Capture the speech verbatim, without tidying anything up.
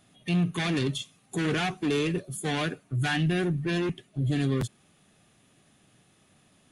In college, Cora played for Vanderbilt University.